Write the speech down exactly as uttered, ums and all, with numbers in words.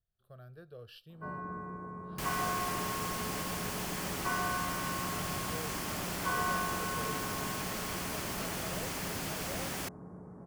کننده داشتیم و